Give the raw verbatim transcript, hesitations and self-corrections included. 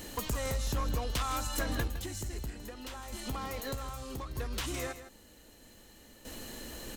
Potential, don't ask, tell them kiss it. Them like my long, but them care.